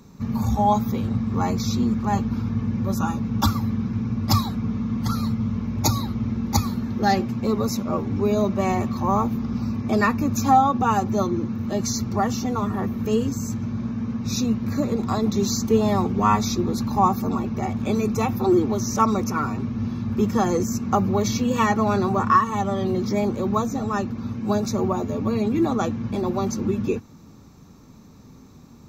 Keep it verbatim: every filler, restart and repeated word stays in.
coughing. Like she like was like like it was a real bad cough. And I could tell by the expression on her face, she couldn't understand why she was coughing like that. And it definitely was summertime because of what she had on and what I had on in the dream. It wasn't like winter weather. When, you know, like in the winter we get